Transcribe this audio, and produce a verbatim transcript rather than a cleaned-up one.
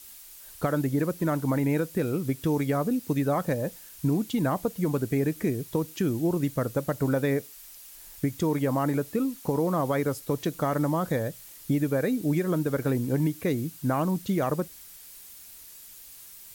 கடந்த இருபத்தி நான்கு மணி நேரத்தில் விக்டோரியாவில் புதிதாக நூற்றி நாற்பத்தி ஒன்பது பேருக்கு தொற்று உறுதிப்படுத்தப்பட்டுள்ளது. விக்டோரியா மாநிலத்தில் கொரோனா வைரஸ் தொற்று காரணமாக இதுவரை உயிரிழந்தவர்களின் எண்ணிக்கை நானூற்றி அறுபத்தி